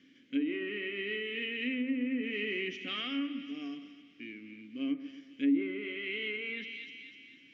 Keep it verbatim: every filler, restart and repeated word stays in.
וישתבח בו, וישתבח